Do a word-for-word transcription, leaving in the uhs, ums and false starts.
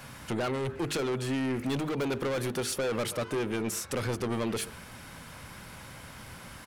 Szugami uczę ludzi, niedługo będę prowadził też swoje warsztaty, więc trochę zdobywam doświadczenie.